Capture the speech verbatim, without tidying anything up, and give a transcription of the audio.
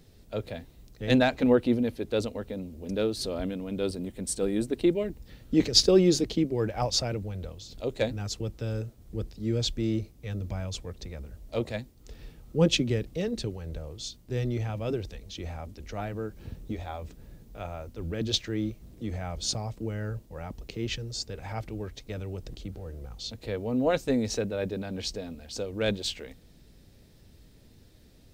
Okay. Okay. And that can work even if it doesn't work in Windows, so I'm in Windows and you can still use the keyboard? You can still use the keyboard outside of Windows. Okay. And that's what the, what the U S B and the BIOS work together. Okay. Once you get into Windows, then you have other things. You have the driver, you have uh, the registry, you have software or applications that have to work together with the keyboard and mouse. Okay, one more thing you said that I didn't understand there, so registry.